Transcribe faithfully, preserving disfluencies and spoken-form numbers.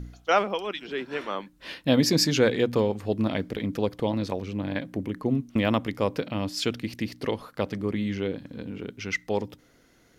Práve hovorím, že ich nemám. Ja myslím si, že je to vhodné aj pre intelektuálne založené publikum. Ja napríklad z všetkých tých troch kategórií, že, že, že šport,